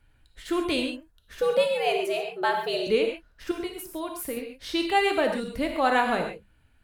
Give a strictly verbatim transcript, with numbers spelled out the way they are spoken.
Shooting shooting রেঞ্জে বা ফিল্ডে, শুটিং স্পোর্টসে শিকারে বা যুদ্ধে করা হয়।